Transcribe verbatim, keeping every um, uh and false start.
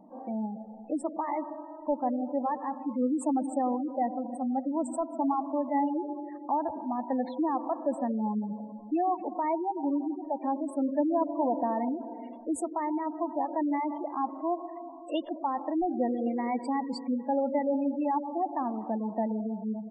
सकते हैं। इस उपाय को करने के बाद आपकी जो भी समस्या होगी पैसों से संबंधित वो सब समाप्त हो जाएंगी और माता लक्ष्मी आप पर प्रसन्न होंगी। ये उपाय भी हम गुरु जी की कथा से सुनकर ही आपको बता रहे हैं। इस उपाय में आपको क्या करना है कि आपको एक पात्र में जल लेना है, चाहे स्टील का लोटा ले लीजिए आप, चाहे तांबे का लोटा ले लीजिए।